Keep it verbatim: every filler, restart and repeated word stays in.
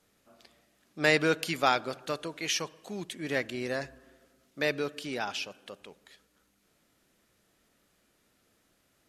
melyből kivágattatok, és a kút üregére, melyből kiásattatok.